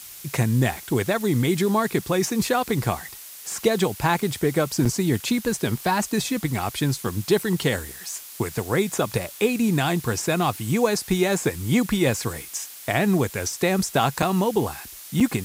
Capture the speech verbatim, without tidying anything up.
Connect with every major marketplace and shopping cart. Schedule package pickups and see your cheapest and fastest shipping options from different carriers. With rates up to eighty-nine percent off U S P S and U P S rates. And with the Stamps dot com mobile app, you can